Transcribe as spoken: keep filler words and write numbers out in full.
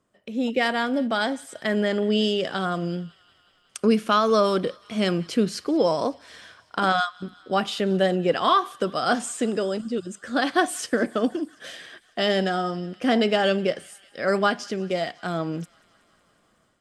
He got on the bus and then we um we followed him to school. Um, watched him then get off the bus and go into his classroom and um kind of got him get or watched him get um